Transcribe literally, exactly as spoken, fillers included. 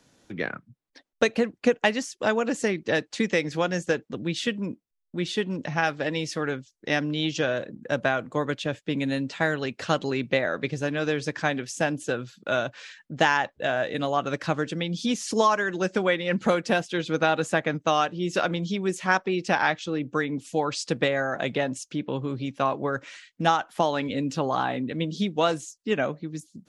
again. But could could I just I want to say uh, two things. One is that we shouldn't we shouldn't have any sort of amnesia about Gorbachev being an entirely cuddly bear, because I know there's a kind of sense of uh, that uh, in a lot of the coverage. I mean, he slaughtered Lithuanian protesters without a second thought. He's I mean, he was happy to actually bring force to bear against people who he thought were not falling into line. I mean, he was, you know, he was